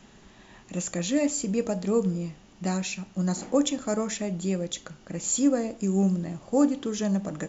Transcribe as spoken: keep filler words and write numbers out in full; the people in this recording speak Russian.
Расскажи о себе подробнее. Даша, у нас очень хорошая девочка, красивая и умная, ходит уже на подготовку